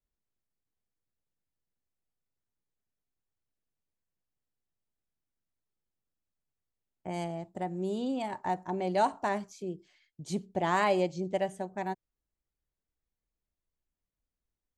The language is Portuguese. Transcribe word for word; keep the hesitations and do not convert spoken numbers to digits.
É, para mim, a, a melhor parte de praia, de interação com a